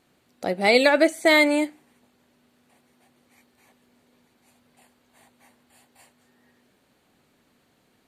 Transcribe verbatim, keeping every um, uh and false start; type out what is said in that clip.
طيب هاي اللعبة الثانية.